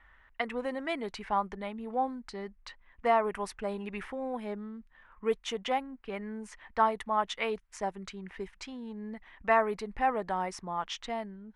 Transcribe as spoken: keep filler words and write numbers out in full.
and within a minute he found the name he wanted. There it was plainly before him. Richard Jenkins, died March eighth, seventeen fifteen, buried in Paradise March tenth.